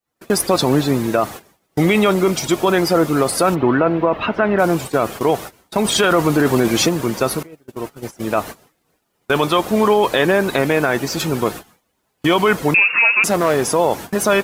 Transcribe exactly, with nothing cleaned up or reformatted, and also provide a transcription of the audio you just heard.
캐스터 정의진입니다. 국민연금 주주권 행사를 둘러싼 논란과 파장이라는 주제 앞으로 청취자 여러분들이 보내주신 문자 소개해드리도록 하겠습니다. 네, 먼저 콩으로 엔엔엠엔 아이디 쓰시는 분. 기업을 본인 산화해서 회사의